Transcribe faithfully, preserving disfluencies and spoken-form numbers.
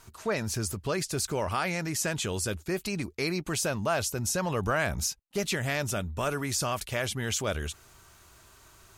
Quince is the place to score high-end essentials at fifty to eighty percent less than similar brands. Get your hands on buttery soft cashmere sweaters,